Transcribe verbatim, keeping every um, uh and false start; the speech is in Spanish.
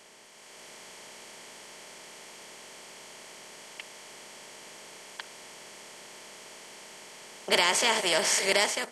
Gracias, Dios. Gracias.